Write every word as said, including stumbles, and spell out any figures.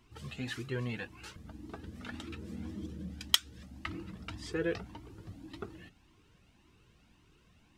in case we do need it. Set it.